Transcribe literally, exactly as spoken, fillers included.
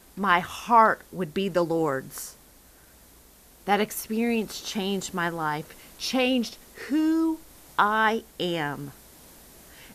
my heart would be the Lord's. That experience changed my life, changed who I am.